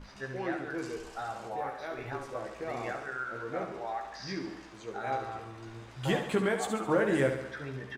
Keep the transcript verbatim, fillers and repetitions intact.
Then the other uh, blocks, we have the other blocks. You deserve an advocate. Get commencement ready at